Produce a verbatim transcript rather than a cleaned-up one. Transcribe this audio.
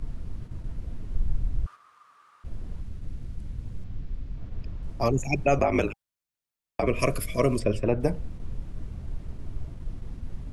أنا ساعات بقى باعمل باعمل حركة في حوار المسلسلات ده